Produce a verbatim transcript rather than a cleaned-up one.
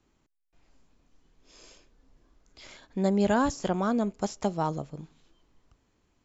номера с романом постоваловым